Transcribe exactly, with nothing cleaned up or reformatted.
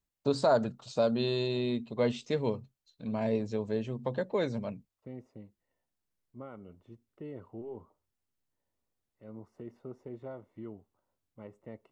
Tu sabe, tu sabe que eu gosto de terror, mas eu vejo qualquer coisa, mano. Sim, sim. Mano, de terror, eu não sei se você já viu, mas tem